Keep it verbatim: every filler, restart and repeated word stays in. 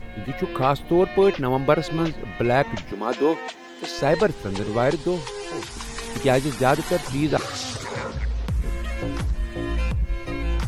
یہ چھ خاص طور پٲٹھۍ نومبرس منٛز بلیک جمعہ دۄہ تہٕ سائبر ژٔنٛدٕروارِ دۄہ تکیازِ زیادٕ تر چیز